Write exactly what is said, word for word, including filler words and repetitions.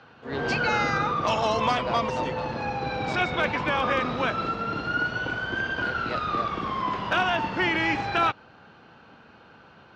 Hey girl! Oh, oh, my, my mistake. Suspect is now heading west. Yep, yep, yep. L S P D, stop!